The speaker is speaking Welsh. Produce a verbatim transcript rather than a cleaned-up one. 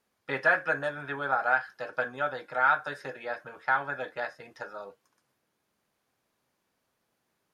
Bedair blynedd yn ddiweddarach, derbyniodd ei gradd doethuriaeth mewn llawfeddygaeth ddeintyddol.